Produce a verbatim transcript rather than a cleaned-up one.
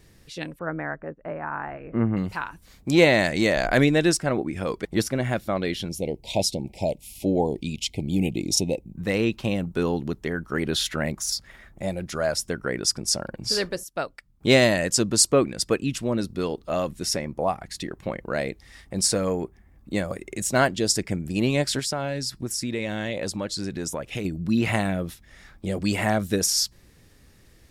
for America's A I mm-hmm. path. Yeah, yeah. I mean, that is kind of what we hope. You're just going to have foundations that are custom cut for each community so that they can build with their greatest strengths and address their greatest concerns. So they're bespoke. Yeah, it's a bespokeness, but each one is built of the same blocks, to your point, right? And so, you know, it's not just a convening exercise with Seed A I as much as it is like, hey, we have, you know, we have this